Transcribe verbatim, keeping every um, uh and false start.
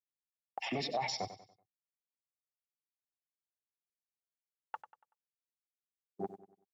فلوس احسن.